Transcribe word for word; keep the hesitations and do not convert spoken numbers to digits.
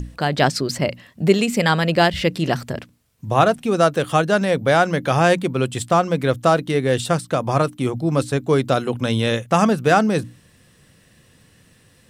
का जासूस है। दिल्ली से नामानिगार शकील अख्तर। भारत की वज़ारत ख़ारजा ने एक बयान में कहा है कि बलूचिस्तान में गिरफ्तार किए गए शख्स का भारत की हुकूमत से कोई ताल्लुक नहीं है। ताहम इस बयान में